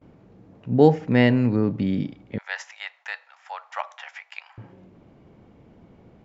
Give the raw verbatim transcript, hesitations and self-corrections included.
Both men will be investigated for drug trafficking.